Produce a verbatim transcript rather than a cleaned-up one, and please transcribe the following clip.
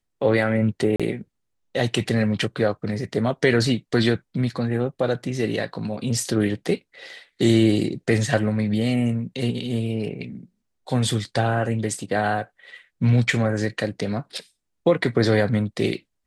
Obviamente hay que tener mucho cuidado con ese tema, pero sí, pues yo, mi consejo para ti sería como instruirte, eh, pensarlo muy bien, eh, eh, consultar, investigar mucho más acerca del tema, porque pues obviamente